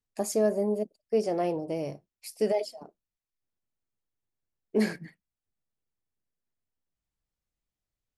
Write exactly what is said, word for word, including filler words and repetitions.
私は全然得意じゃないので、出題者。